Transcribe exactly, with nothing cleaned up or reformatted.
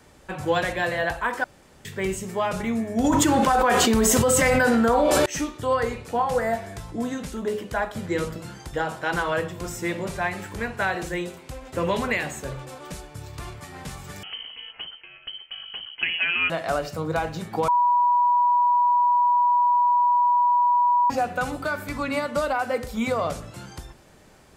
Agora, galera, acabou o suspense, vou abrir o último pacotinho. E se você ainda não chutou aí qual é o youtuber que tá aqui dentro, já tá na hora de você botar aí nos comentários, hein? Então vamos nessa. Elas estão viradas de cor. Já estamos com a figurinha dourada aqui, ó.